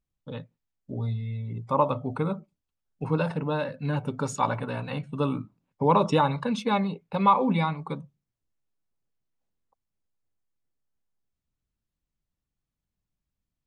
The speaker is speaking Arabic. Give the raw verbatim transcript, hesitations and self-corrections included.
فاهم؟ وطردك وكده. وفي الاخر بقى نهت القصه على كده، يعني ايه، فضل حوارات يعني، ما كانش يعني كان معقول يعني وكده.